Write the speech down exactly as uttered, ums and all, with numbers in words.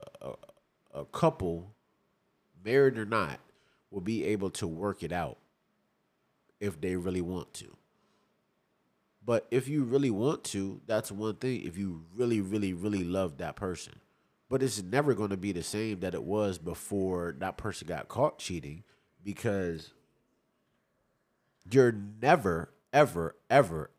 a, a couple, married or not, will be able to work it out if they really want to. But if you really want to, that's one thing. If you really, really, really love that person. But it's never going to be the same that it was before that person got caught cheating, because you're never, ever, ever,